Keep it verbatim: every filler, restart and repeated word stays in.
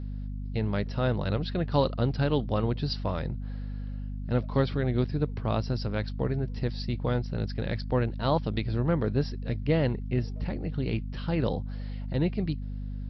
in my timeline. I'm just going to call it untitled one, which is fine. And of course we're going to go through the process of exporting the TIFF sequence, then it's going to export an alpha, because remember, this again is technically a title, and it can be